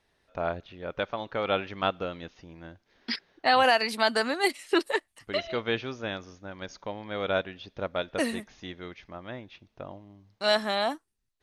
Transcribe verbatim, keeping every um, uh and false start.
Tarde. Até falam que é horário de madame, assim, né? É o horário de madame mesmo. Por isso que eu vejo os Enzos, né? Mas como meu horário de trabalho tá flexível ultimamente, então. Aham.